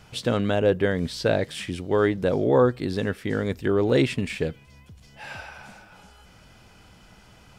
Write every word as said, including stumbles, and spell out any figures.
Stone meta during sex. She's worried that work is interfering with your relationship.